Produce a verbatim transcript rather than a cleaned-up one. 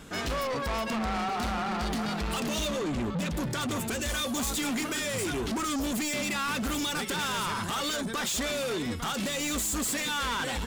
Apoio, deputado federal Agostinho Ribeiro, Bruno Vieira Agromaratá, Alan Paixão, Adeilson Seara,